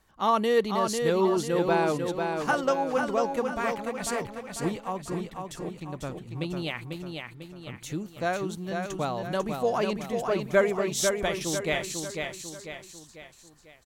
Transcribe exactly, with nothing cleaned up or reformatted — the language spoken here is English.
Our nerdiness, Our nerdiness knows no bounds. No bounds. Hello and Hello welcome and back. Welcome like, I said, like I said, we are going to be talking about talking Maniac, Maniac from two thousand twelve. Now, before I introduce my very, very special guest,